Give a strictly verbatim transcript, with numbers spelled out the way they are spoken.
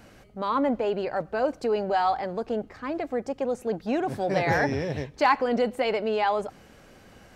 Mom and baby are both doing well and looking kind of ridiculously beautiful there. Yeah. Jacqueline did say that Mielle is